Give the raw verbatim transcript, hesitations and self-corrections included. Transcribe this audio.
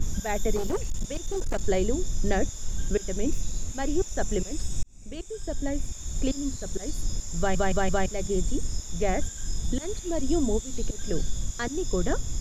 బ్యాటరీలు, baking సప్లైలు, nuts, vitamins మరియు supplements, baking supplies, cleaning supplies, why why why luggage, gas, lunch మరియు movie టికెట్లు అన్నీ కూడా